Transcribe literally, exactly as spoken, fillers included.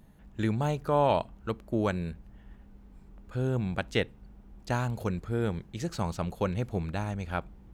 หรือไม่ก็รบกวนเพิ่มบัดเจ็ตจ้างคนเพิ่มอีกสัก สองสาม คนให้ผมได้ไหมครับ